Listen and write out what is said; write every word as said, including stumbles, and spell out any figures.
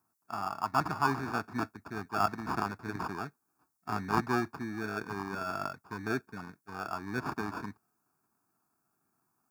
uh, a bunch of houses are connected to a gravity sanitary sewer, and they go to uh, a, uh, to a lake, and uh, a lift station